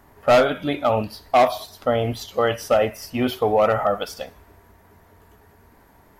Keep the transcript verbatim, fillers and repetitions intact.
Privately owned off-stream storage sites used for water harvesting.